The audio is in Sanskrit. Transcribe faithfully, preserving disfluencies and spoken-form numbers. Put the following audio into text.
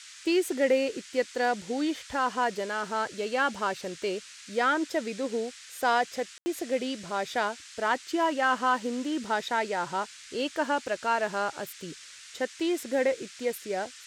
तीसगढे इत्यत्र भूयिष्ठाः जनाः यया भाषन्ते, यां च विदुः सा छत्तीसगढी भाषा प्राच्यायाः हिन्दी भाषायाः एकः प्रकारः अस्ति। छत्तीसगढ इत्यस्य